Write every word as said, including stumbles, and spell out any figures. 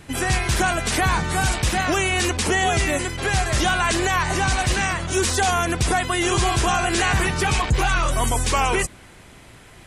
Color cop, we in the building. Y'all are not. You showing the paper, you gon' ball or not. Bitch, I'm a boss. I'm a boss.